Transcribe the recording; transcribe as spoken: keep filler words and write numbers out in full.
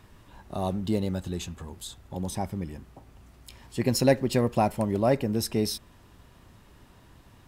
um, D N A methylation probes, almost half a million. So you can select whichever platform you like. In this case,